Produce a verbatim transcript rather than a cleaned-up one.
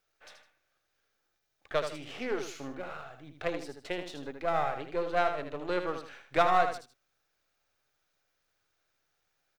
Because he hears from God. He pays attention to God. He goes out and delivers God's